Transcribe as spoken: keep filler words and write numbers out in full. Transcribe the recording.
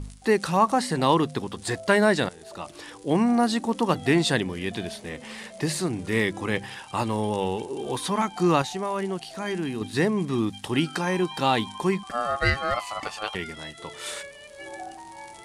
って乾かして治るってこと絶対ないじゃないですか。同じことが電車にも言えてですね、ですんでこれあのおそらく足回りの機械類を全部取り替えるか一個一個しなきゃいけないと。